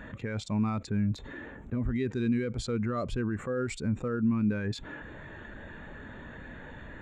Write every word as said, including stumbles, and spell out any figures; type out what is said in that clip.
podcast on iTunes. Don't forget that a new episode drops every first and third Mondays.